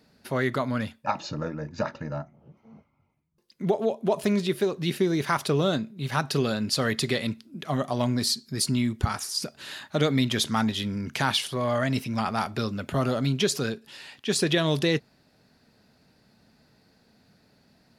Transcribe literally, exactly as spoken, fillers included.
before you've got money. Absolutely, exactly that. What what what things do you feel do you feel you have to learn? You've had to learn, sorry, to get in along this this new path. I don't mean just managing cash flow or anything like that, building a product. I mean just the just the general day.